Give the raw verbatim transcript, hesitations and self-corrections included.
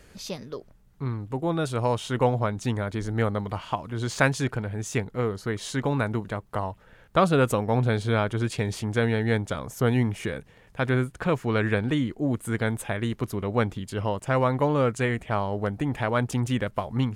线路。嗯，不过那时候施工环境啊，其实没有那么的好，就是山势可能很险恶，所以施工难度比较高。当时的总工程师啊，就是前行政院院长孙运璇，他就是克服了人力、物资跟财力不足的问题之后，才完工了这一条稳定台湾经济的保命